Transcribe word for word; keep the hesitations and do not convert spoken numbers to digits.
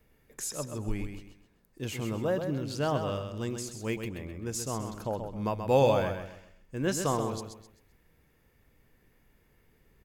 Of the week is from The Legend of Zelda: Link's Awakening. This song is called My Boy, and this song was